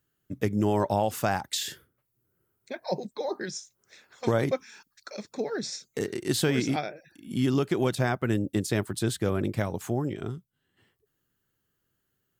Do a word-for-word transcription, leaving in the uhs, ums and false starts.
ignore all facts. Yeah, of course. Right? Of course. So of course. You, I... you look at what's happened in, in San Francisco and in California,